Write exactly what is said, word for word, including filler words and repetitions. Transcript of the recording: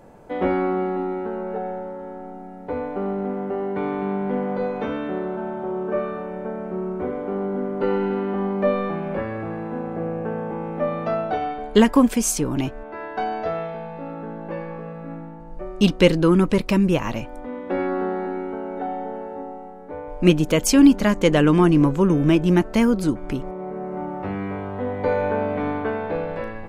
La confessione. Il perdono per cambiare. Meditazioni tratte dall'omonimo volume di Matteo Zuppi.